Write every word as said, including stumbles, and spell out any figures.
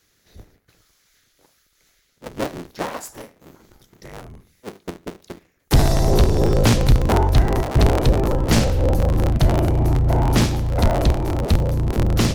We're getting drastic. Damn.